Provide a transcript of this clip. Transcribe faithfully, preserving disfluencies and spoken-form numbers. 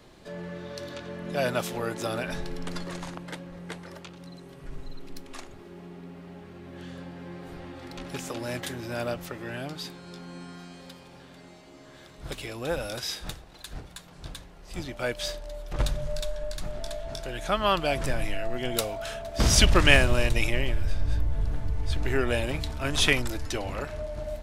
Got enough words on it. Guess the lantern's not up for grabs. Okay, let us... Excuse me, pipes. We're gonna come on back down here. We're gonna go Superman landing here. You know, superhero landing. Unchain the door.